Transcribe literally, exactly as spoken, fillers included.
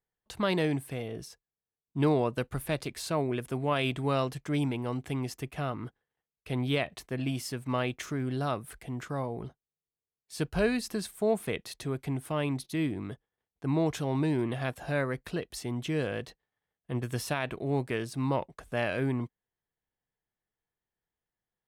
not mine own fears, nor the prophetic soul of the wide world dreaming on things to come, can yet the lease of my true love control. Supposed as forfeit to a confined doom, the mortal moon hath her eclipse endured, and the sad augurs mock their own